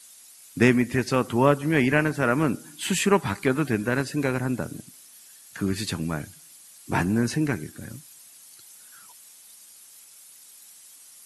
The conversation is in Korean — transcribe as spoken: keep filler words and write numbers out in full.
내 밑에서 도와주며 일하는 사람은 수시로 바뀌어도 된다는 생각을 한다면 그것이 정말 맞는 생각일까요?